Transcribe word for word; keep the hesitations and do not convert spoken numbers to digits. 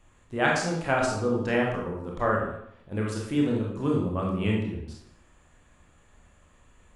The accident cast a little damper over the party, and there was a feeling of gloom among the Indians.